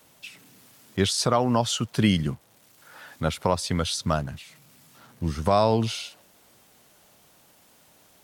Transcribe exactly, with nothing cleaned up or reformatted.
Este será o nosso trilho nas próximas semanas. Os vales